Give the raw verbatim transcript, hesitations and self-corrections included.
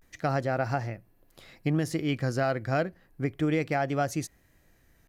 कहा जा रहा है। इनमें से एक हज़ार घर विक्टोरिया के आदिवासी